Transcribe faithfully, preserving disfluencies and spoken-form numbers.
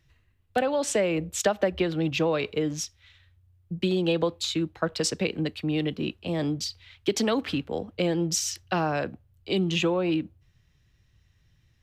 But I will say, stuff that gives me joy is being able to participate in the community and get to know people and uh, enjoy